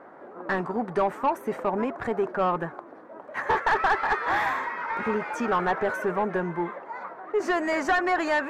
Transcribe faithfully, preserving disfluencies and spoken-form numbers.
Un groupe d'enfants s'est formé près des cordes. Rit-il en apercevant Dumbo. Je n'ai jamais rien vu